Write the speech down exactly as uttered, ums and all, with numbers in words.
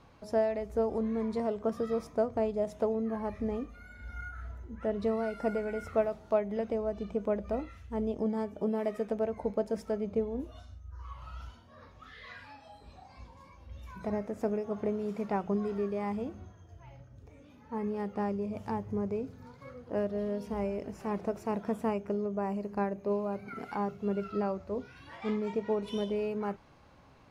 पावसाळ्याचं ऊन म्हणजे हलकंसंच असतं, काही जास्त ऊन राहत नाही. तर जेव्हा एखाद्या वेळेस कडक पडलं तेव्हा तिथे पडतं आणि उन्हा उन्हाळ्याचं तर बरं खूपच असतं तिथे ऊन. तर आता सगळे कपडे मी इथे टाकून दिलेले आहे आणि आता आली आहे आतमध्ये. तर साय सार्थक सारखा सायकल बाहेर काढतो, आत आतमध्ये लावतो. आणि मी इथे पोर्चमध्ये मात